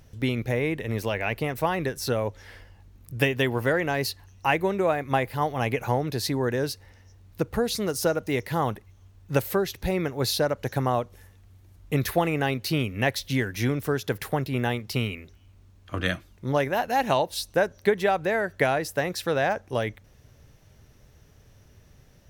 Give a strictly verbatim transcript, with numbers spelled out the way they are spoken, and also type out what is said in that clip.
being paid, and he's like, I can't find it. So they they were very nice. I go into my account when I get home to see where it is. The person that set up the account, the first payment was set up to come out in twenty nineteen, next year, June first of twenty nineteen. Oh, damn. I'm like, that that helps. That good job there, guys. Thanks for that. Like,